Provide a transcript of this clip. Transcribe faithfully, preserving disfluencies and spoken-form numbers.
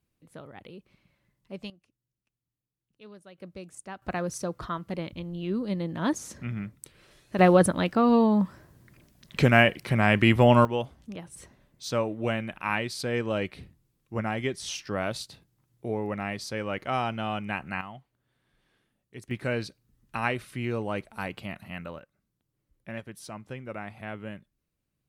feel ready. I think it was like a big step, but I was so confident in you and in us mm-hmm. that I wasn't like, oh. Can I can I be vulnerable? Yes. So when I say like, when I get stressed or when I say like, oh, no, not now, it's because I feel like I can't handle it. And if it's something that I haven't